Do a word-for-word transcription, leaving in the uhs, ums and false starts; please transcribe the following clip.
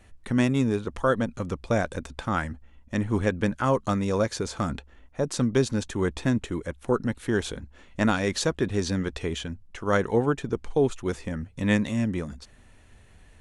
commanding the Department of the Platte at the time, and who had been out on the Alexis hunt, had some business to attend to at Fort McPherson, and I accepted his invitation to ride over to the post with him in an ambulance.